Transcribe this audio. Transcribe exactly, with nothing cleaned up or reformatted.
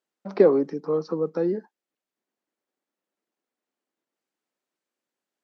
क्या हुई थी थोड़ा-सा बताइए?